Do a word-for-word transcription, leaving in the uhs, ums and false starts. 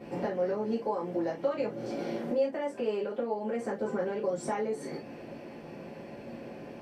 oftalmológico ambulatorio, mientras que el otro hombre, Santos Manuel González,